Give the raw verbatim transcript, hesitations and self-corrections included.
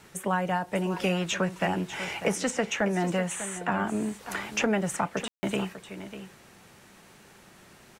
light up and engage with them. It's just a tremendous, um, tremendous opportunity.